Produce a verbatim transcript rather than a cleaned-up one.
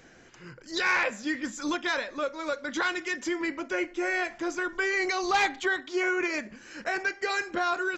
Yes! You can see, look at it. Look, look, look. They're trying to get to me, but they can't because they're being electrocuted. And the gunpowder is